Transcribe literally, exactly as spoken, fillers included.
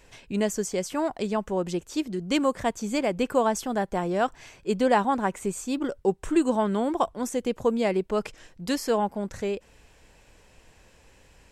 Une association ayant pour objectif de démocratiser la décoration d'intérieur et de la rendre accessible au plus grand nombre. On s'était promis à l'époque de se rencontrer